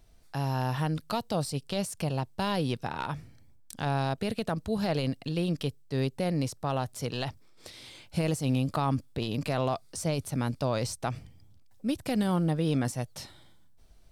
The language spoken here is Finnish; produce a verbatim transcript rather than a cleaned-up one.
Ää, hän katosi keskellä päivää. Ää, Birgittan puhelin linkittyi tennispalatsille Helsingin Kamppiin kello seitsemäntoista. Mitkä ne on ne viimeiset